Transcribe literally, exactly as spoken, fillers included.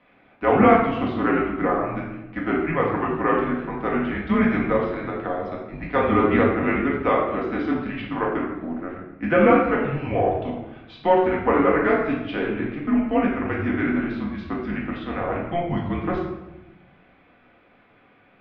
Da un lato sua sorella più grande, che per prima trova il coraggio di affrontare i genitori e di andarsene da casa, indicando la via per la libertà che la stessa autrice dovrà percorrere, e dall'altra il nuoto, sport nel quale la ragazza eccelle e che per un po' le permette di avere delle soddisfazioni personali con cui contrastare.